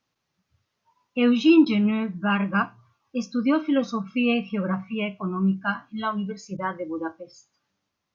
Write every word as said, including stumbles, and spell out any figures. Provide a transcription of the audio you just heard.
Eugene Genet Varga estudió filosofía y geografía económica en la Universidad de Budapest.